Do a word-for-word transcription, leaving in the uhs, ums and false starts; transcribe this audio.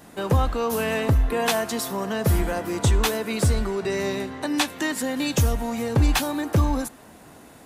Walk away, girl, I just wanna be right with you every single day. And if there's any trouble, yeah, we coming through it.